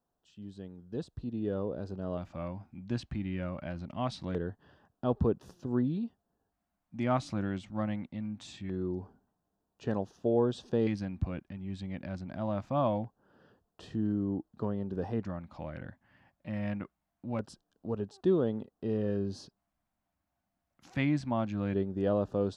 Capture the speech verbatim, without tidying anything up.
using this P D O as an L F O, this P D O as an oscillator. Output three, the oscillator is running into channel four's phase input and using it as an L F O to going into the Hadron Collider. And what's what it's doing is phase modulating the L F Os